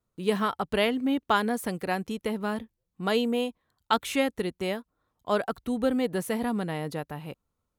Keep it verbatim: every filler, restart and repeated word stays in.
یہاں اپریل میں پانا سنکرانتی تہوار، مئی میں اکشیا ترتییا اور اکتوبر میں دسہرہ منایا جاتا ہے۔